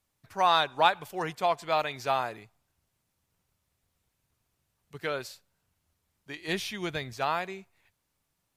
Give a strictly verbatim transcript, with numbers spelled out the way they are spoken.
pride right before he talks about anxiety. Because the issue with anxiety